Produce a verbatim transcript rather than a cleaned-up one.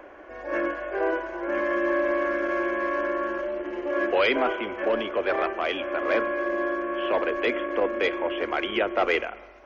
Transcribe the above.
Poema sinfónico de Rafael Ferrer sobre texto de José María Tavera.